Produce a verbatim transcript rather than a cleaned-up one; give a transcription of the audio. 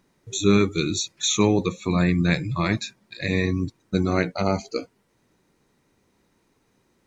Observers saw the flame that night and the night after.